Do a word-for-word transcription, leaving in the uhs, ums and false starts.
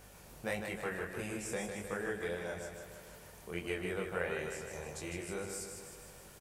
Thank you for your peace. Thank you for your goodness. We give you the praise in Jesus'